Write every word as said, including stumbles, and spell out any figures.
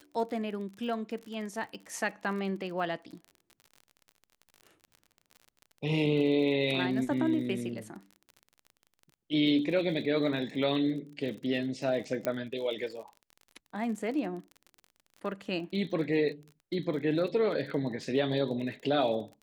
o tener un clon que piensa exactamente igual a ti? Eh, Ay, no está tan difícil eso. Y creo que me quedo con el clon que piensa exactamente igual que yo. Ah, ¿en serio? ¿Por qué? Y porque, y porque el otro es como que sería medio como un esclavo.